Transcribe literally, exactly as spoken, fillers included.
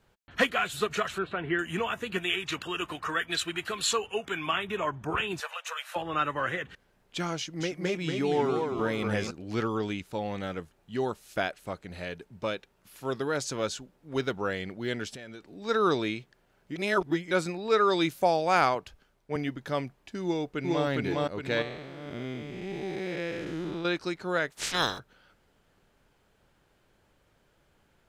Hey guys, what's up? Josh Furstein here. You know, I think in the age of political correctness, we become so open-minded, our brains have literally fallen out of our head. Josh, may maybe, maybe your, your brain has literally fallen out of your fat fucking head, but for the rest of us with a brain, we understand that literally, your air doesn't literally fall out when you become too open-minded, open okay? Politically correct.